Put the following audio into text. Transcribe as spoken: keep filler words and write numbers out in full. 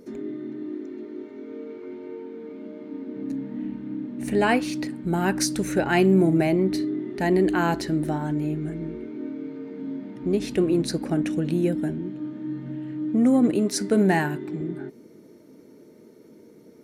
Vielleicht magst du für einen Moment deinen Atem wahrnehmen, nicht um ihn zu kontrollieren, nur um ihn zu bemerken.